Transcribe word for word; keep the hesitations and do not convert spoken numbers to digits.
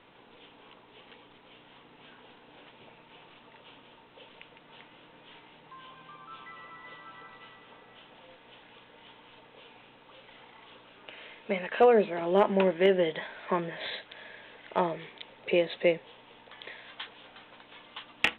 Man, the colors are a lot more vivid on this um, P S P.